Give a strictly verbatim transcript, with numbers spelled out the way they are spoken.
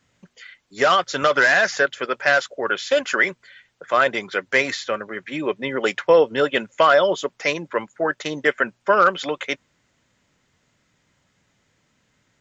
yachts and other assets for the past quarter century. The findings are based on a review of nearly twelve million files obtained from fourteen different firms located